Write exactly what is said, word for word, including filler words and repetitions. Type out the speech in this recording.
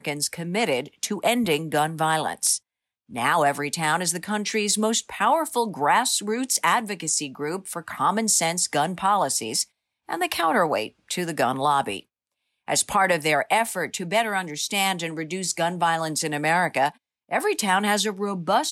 Americans committed to ending gun violence. Now Everytown is the country's most powerful grassroots advocacy group for common sense gun policies and the counterweight to the gun lobby. As part of their effort to better understand and reduce gun violence in America, Everytown has a robust